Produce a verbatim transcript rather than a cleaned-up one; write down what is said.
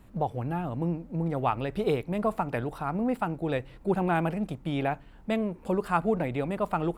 บอกหัวหน้าเหรอมึงมึงอย่าหวังเลยพี่เอกแม่งก็ฟังแต่ลูกค้ามึงไม่ฟังกูเลยกูทำงานมาตั้งกี่ปีแล้วแม่งพอลูกค้าพูดหน่อยเดียวแม่งก็ฟังลูก